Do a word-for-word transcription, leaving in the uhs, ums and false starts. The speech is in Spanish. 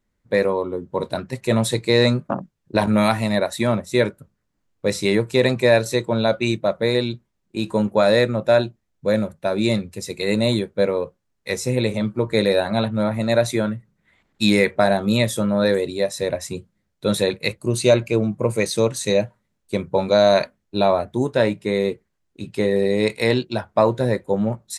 pero lo importante es que no se queden las nuevas generaciones, ¿cierto? Pues si ellos quieren quedarse con lápiz y papel y con cuaderno tal, bueno, está bien que se queden ellos, pero ese es el ejemplo que le dan a las nuevas generaciones y eh, para mí eso no debería ser así. Entonces es crucial que un profesor sea quien ponga la batuta y que, y que dé él las pautas de cómo